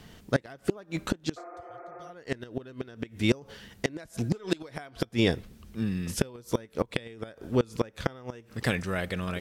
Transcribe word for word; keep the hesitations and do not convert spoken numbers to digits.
Like, I feel like you could just talk about it and it wouldn't have been a big deal. And that's literally what happens at the end. Mm. So it's like, okay, that was like kind of like... They're kind of dragging on it.